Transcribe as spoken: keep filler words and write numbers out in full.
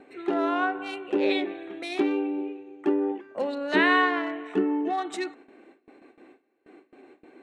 longing in me. Oh, life, won't you